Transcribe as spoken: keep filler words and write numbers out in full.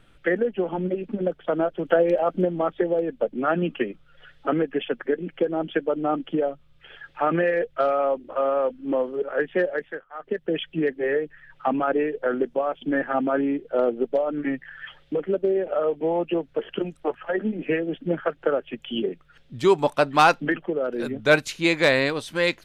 पहले जो हमने इतने नुकसानात उठाए, आपने माँ से वाये बदनामी के, हमें दहशतगर्दी के नाम से बदनाम किया, हमें आ, आ, ऐसे ऐसे खाके पेश किए गए हमारे लिबास में, हमारी जुबान में, मतलब वो जो पश्तून प्रोफाइलिंग है उसने हर तरह से की है। जो मुकदमात बिल्कुल आ रही है दर्ज किए गए हैं उसमें एक